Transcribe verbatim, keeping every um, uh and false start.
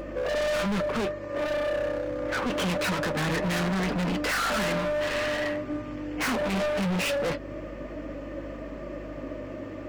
Look, we, we can't talk about it now. There isn't any time. Help me finish this.